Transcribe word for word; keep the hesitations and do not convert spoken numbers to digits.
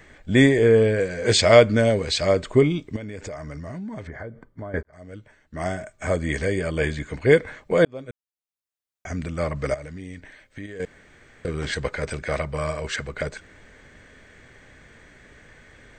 لإسعادنا وإسعاد كل من يتعامل معهم. ما في حد ما يتعامل مع هذه الهيئة، الله يجزيكم خير. وأيضا الحمد لله رب العالمين في شبكات الكهرباء أو شبكات